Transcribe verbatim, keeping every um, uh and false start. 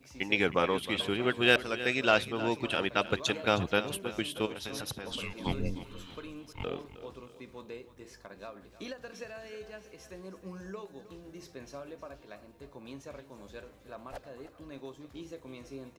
And नहीं कर पा रहा हूँ उसकी स्टोरी, बट मुझे ऐसा लगता है कि लास्ट में वो कुछ अमिताभ बच्चन का होता है ना, उसमें कुछ तो suspense. Tipo de descargable. Y la tercera de ellas es tener un logo indispensable para que la gente comience a reconocer la marca de tu negocio y se comience a identificar.